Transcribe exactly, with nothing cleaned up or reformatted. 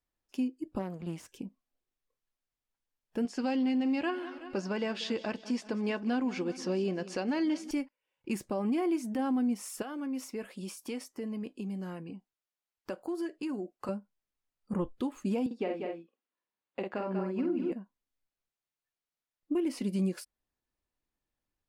и по-английски. Танцевальные номера, позволявшие артистам не обнаруживать своей национальности, исполнялись дамами с самыми сверхъестественными именами. Такуза Иукка, Рутуф Яй-Яй, Экалма Юя. Были среди них